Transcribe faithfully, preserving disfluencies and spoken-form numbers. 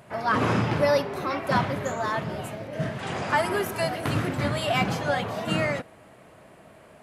A lot. Really pumped up with the loud music. I think it was good because you could really actually like hear